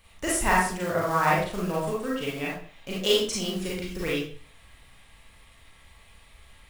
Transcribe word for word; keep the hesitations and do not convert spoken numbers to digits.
This passenger arrived from Norfolk, Virginia in eighteen fifty-three.